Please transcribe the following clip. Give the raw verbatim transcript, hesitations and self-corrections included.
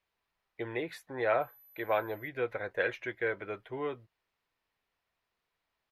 Im nächsten Jahr gewann er wieder drei Teilstücke bei der Tour